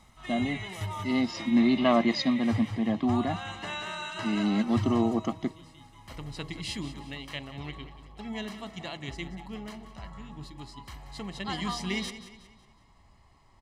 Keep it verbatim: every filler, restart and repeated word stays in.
¿vale? Es medir la variación de la temperatura. Eh, otro otro aspecto. Ataupun satu isu untuk menaikkan nama mereka. Tapi Mia Latifah tidak ada. Saya Google nama tak ada gosip-gosip. So macam ni useless.